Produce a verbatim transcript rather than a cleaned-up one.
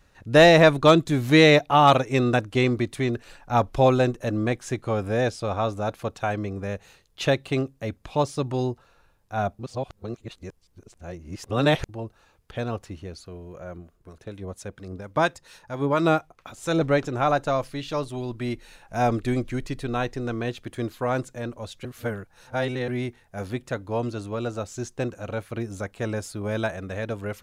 They have gone to V A R in that game between uh, Poland and Mexico there. So how's that for timing there? Checking a possible uh, penalty here. So um, we'll tell you what's happening there. But uh, we want to celebrate and highlight our officials who will be um, doing duty tonight in the match between France and Australia. Hileri, uh, Victor Gomes, as well as assistant referee Zakele Suela and the head of referee